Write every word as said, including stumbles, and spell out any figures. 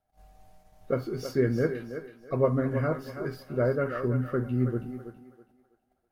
Das ist sehr nett, aber mein Herz ist leider schon vergeben.